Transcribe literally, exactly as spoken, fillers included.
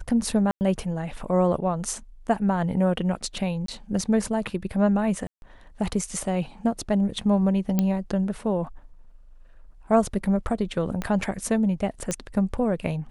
comes to a man late in life or all at once, that man, in order not to change, must most likely become a miser, that is to say, not spend much more money than he had done before, or else become a prodigal and contract so many debts as to become poor again,